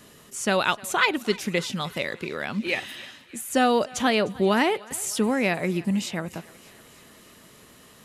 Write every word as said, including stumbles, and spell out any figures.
So outside of the traditional therapy room. Yeah. So Talia, what story are you going to share with us